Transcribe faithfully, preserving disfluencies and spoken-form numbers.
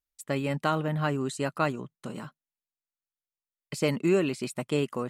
talvenhajuisia kajuuttoja. Sen yöllisistä keikoista